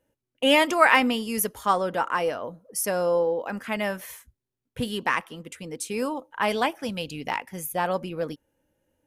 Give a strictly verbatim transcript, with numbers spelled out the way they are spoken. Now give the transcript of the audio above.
And or I may use Apollo dot io. So I'm kind of piggybacking between the two. I likely may do that because that'll be really